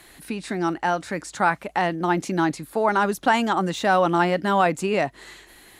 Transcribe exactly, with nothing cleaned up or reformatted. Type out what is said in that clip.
featuring on Eltrix track uh, nineteen ninety-four, and I was playing it on the show and I had no idea